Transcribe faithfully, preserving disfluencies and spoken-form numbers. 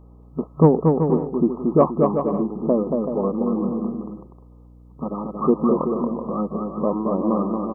The thought which is shocking to be said for a moment, but I could not drive it from my mind.